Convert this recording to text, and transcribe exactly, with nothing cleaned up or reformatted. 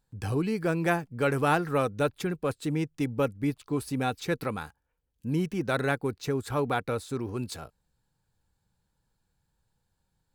धौलीगङ्गा गढवाल र दक्षिणपश्चिमी तिब्बतबिचको सीमा क्षेत्रमा निती दर्राको छेउछाउबाट सुरु हुन्छ।